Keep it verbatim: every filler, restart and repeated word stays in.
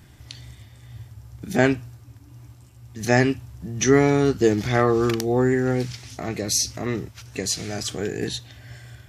Vent, Vendra, the Empowered Warrior. I guess I'm guessing that's what it is.